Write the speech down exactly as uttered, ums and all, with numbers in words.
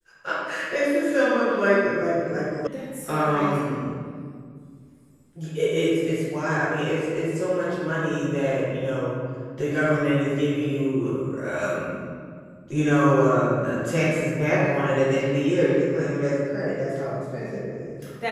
It's just almost like like like um Y it it's it's why I mean, it's it's so much money that, you know, the government is giving you, um, you know, um, uh, taxes back on it at the end of the year, and you claim it as a credit, that's how expensive it is.